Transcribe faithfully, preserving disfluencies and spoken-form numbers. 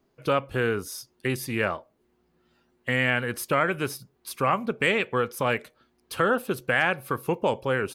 up his A C L. And it started this strong debate where it's like, turf is bad for football players